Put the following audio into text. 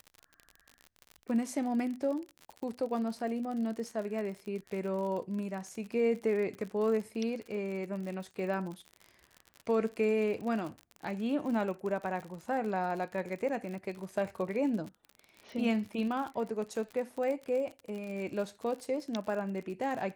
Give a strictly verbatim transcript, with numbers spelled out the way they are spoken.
Pues en ese momento, justo cuando salimos, no te sabría decir, pero mira, sí que te, te puedo decir eh, dónde nos quedamos. Porque, bueno, allí una locura para cruzar la, la carretera, tienes que cruzar corriendo. Y Sí. encima otro choque fue que eh, los coches no paran de pitar. Aquí